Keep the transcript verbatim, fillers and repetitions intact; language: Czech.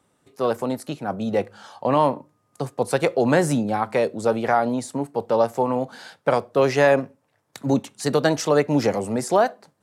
telefonických nabídek. Ono to v podstatě omezí nějaké uzavírání smluv po telefonu, protože buď si to ten člověk může rozmyslet,